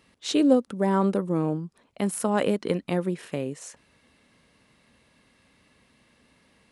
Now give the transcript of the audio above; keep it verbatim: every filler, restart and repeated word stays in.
She looked round the room and saw it in every face.